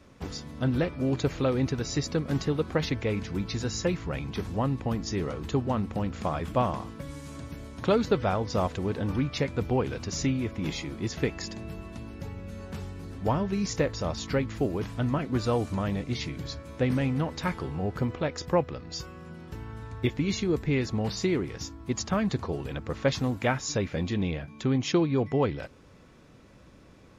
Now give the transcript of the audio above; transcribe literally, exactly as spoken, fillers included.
and let water flow into the system until the pressure gauge reaches a safe range of one point zero to one point five bar. Close the valves afterward and recheck the boiler to see if the issue is fixed. While these steps are straightforward and might resolve minor issues, they may not tackle more complex problems. If the issue appears more serious, it's time to call in a professional gas-safe engineer to ensure your boiler